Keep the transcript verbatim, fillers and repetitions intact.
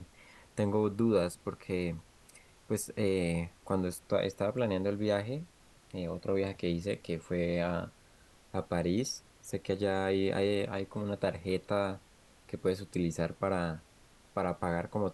Tengo dudas porque, pues, eh, cuando esta- estaba planeando el viaje, eh, otro viaje que hice, que fue a, a París, sé que allá hay, hay, hay como una tarjeta que puedes utilizar para, para pagar como